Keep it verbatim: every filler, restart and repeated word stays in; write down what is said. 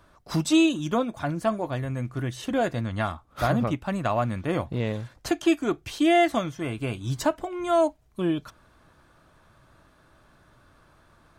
굳이 이런 관상과 관련된 글을 실어야 되느냐라는 비판이 나왔는데요. 예. 특히 그 피해 선수에게 이 차 폭력을